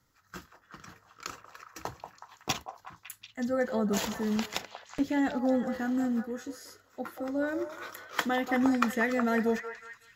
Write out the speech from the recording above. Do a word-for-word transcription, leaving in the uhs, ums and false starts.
En zo ga ik alle doosjes doen. Ik ga gewoon random doosjes opvullen. Maar ik ga niet zeggen welk doosje